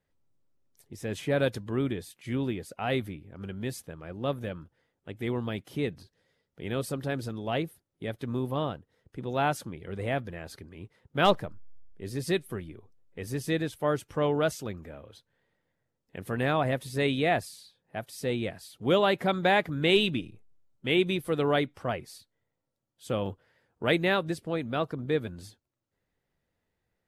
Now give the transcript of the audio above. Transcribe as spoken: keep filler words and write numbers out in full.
He says, shout out to Brutus, Julius, Ivy. I'm going to miss them. I love them like they were my kids. But, you know, sometimes in life, you have to move on. People ask me, or they have been asking me, Malcolm, is this it for you? Is this it as far as pro wrestling goes? And for now, I have to say yes. Have to say yes. Will I come back? Maybe. Maybe for the right price. So, right now, at this point, Malcolm Bivens